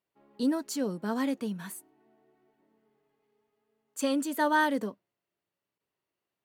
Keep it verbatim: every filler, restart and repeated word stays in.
命を奪われています。チェンジ・ザ・ワールド